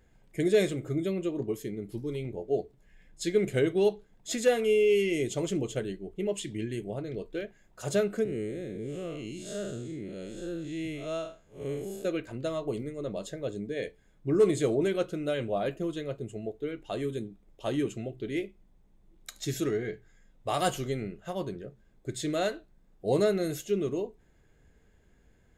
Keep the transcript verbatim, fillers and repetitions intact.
굉장히 좀 긍정적으로 볼 수 있는 부분인 거고, 지금 결국 시장이 정신 못 차리고 힘없이 밀리고 하는 것들, 가장 큰 을 담당하고 있는 거나 마찬가지인데, 물론 이제 오늘 같은 날 뭐 알테오젠 같은 종목들, 바이오젠, 바이오 종목들이 지수를 막아주긴 하거든요. 그치만 원하는 수준으로